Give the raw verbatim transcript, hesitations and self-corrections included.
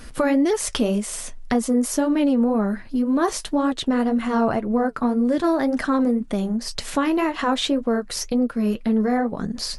For in this case, as in so many more, you must watch Madam How at work on little and common things to find out how she works in great and rare ones.